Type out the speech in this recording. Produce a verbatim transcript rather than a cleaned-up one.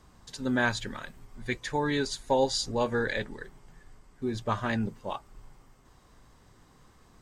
to the mastermind, Victoria's false lover Edward, who is behind the plot.